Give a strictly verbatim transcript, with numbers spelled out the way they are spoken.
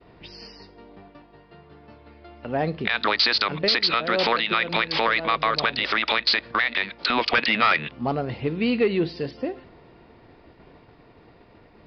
ranking. Android system six forty-nine point four eight bar twenty-three point six ranking two of twenty-nine. మనం హెవీగా use చేస్తే